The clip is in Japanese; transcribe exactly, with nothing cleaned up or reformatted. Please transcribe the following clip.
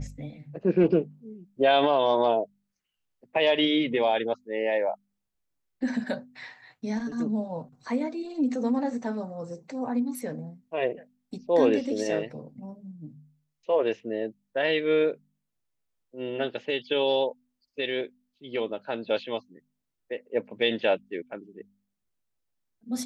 ですね。いや、まあまあまあ、流行りではありますね、エーアイ は。いやーもう、流行りにとどまらず多分もうずっとありますよね。はい。一そうで旦出てきちゃうすね。と。うん。そうですね。だいぶ、うん、なんか成長してる企業な感じはしますね。で、やっぱベンチャーっていう感じで。もし